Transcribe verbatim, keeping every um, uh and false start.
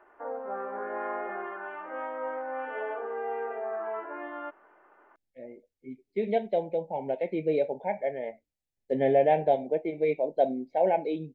Đây, thì trước nhất trong trong phòng là cái tivi ở phòng khách đây nè. Tình hình là đang cầm cái tivi khoảng tầm sáu mươi lăm inch.